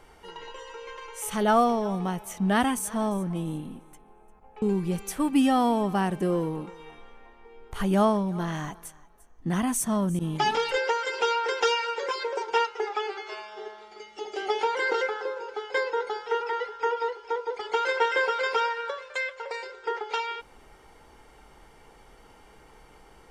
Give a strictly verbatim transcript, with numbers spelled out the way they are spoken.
سلامت نرسانید، بوی تو بیاورد و پیامت نرسانید.